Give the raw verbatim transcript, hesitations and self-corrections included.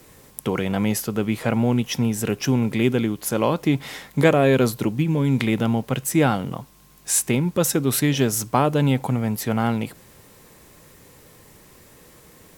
Torej, namesto da bi harmonični izračun gledali v celoti, ga raje razdrobimo in gledamo parcialno. S tem pa se doseže zbadanje konvencionalnih